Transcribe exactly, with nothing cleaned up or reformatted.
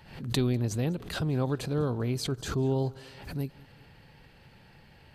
doing is they end up coming over to their eraser tool and they